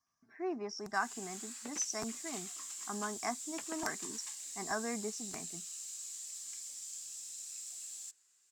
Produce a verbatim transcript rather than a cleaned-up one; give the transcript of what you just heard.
previously documented this same trend among ethnic minorities and other disadvantaged